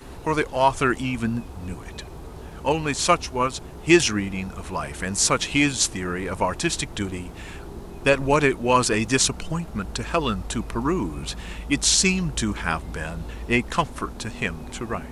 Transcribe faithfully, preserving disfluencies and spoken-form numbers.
or the author even knew it. Only such was his reading of life, and such his theory of artistic duty, that what it was a disappointment to Helen to peruse, it seemed to have been a comfort to him to write.